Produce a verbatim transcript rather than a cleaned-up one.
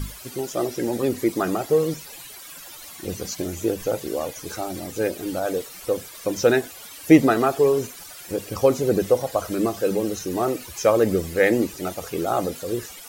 סיפור שאנשים אומרים fit my matters, איזה אשכנזי יצאתי, וואו, סליחה, זה, אין בעיה, טוב, לא משנה, fit my macros, וככל שזה בתוך הפחמימה, חלבון ושומן, אפשר לגוון מבחינת אכילה, אבל צריך